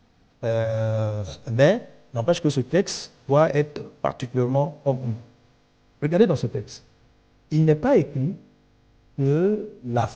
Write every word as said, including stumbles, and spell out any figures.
Euh, mais n'empêche que ce texte doit être particulièrement compris. Regardez dans ce texte. Il n'est pas écrit que la